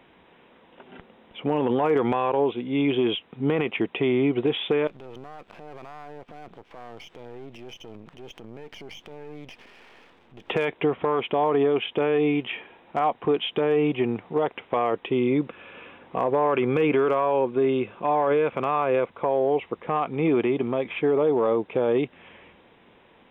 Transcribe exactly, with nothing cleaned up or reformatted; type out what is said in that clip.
It's one of the later models that uses miniature tubes. This set does not have an I F amplifier stage, just a, just a mixer stage, detector, first audio stage, output stage, and rectifier tube. I've already metered all of the R F and I F coils for continuity to make sure they were okay.